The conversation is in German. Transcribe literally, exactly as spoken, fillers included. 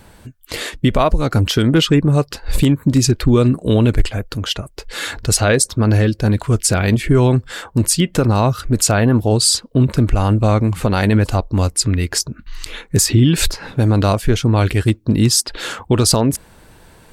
Wie Barbara ganz schön beschrieben hat, finden diese Touren ohne Begleitung statt. Das heißt, man erhält eine kurze Einführung und zieht danach mit seinem Ross und dem Planwagen von einem Etappenort zum nächsten. Es hilft, wenn man dafür schon mal geritten ist oder sonst